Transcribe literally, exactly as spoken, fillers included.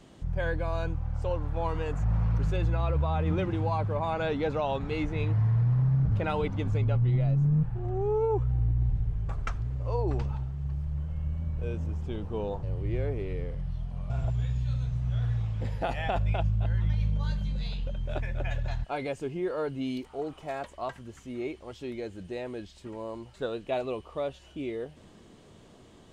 Paragon, Solar Performance, Precision Auto Body, Liberty Walker, Honda. You guys are all amazing. Cannot wait to get this thing done for you guys. Woo! Oh, this is too cool. And we are here. Wow. Yeah, I think it's dirty. How many plugs you ate? Alright guys, so here are the old cats off of the C eight. I want to show you guys the damage to them. So it got a little crushed here.